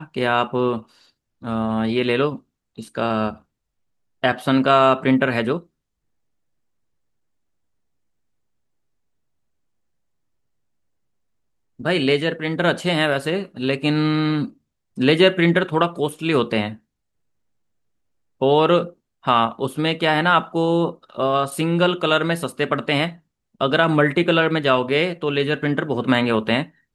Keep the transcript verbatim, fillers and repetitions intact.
कि आप अ, ये ले लो, इसका एप्सन का प्रिंटर है जो। भाई लेजर प्रिंटर अच्छे हैं वैसे, लेकिन लेजर प्रिंटर थोड़ा कॉस्टली होते हैं। और हाँ, उसमें क्या है ना, आपको सिंगल कलर में सस्ते पड़ते हैं। अगर आप मल्टी कलर में जाओगे तो लेजर प्रिंटर बहुत महंगे होते हैं।